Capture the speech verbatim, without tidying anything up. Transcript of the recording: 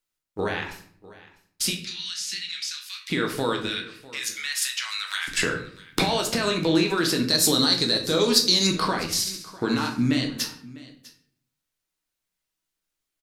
wrath. See, Paul is setting himself up here for the his message on the rapture. Paul is telling believers in Thessalonica that those in Christ were not meant